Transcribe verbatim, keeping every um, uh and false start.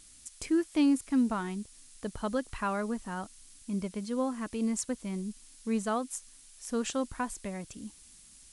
Two things combined, the public power without, individual happiness within, results social prosperity.